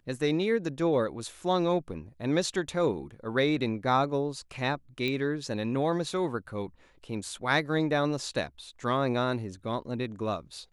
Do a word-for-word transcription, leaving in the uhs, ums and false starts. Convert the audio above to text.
As they neared the door, it was flung open, and Mister Toad, arrayed in goggles, cap, gaiters, and enormous overcoat, came swaggering down the steps, drawing on his gauntleted gloves.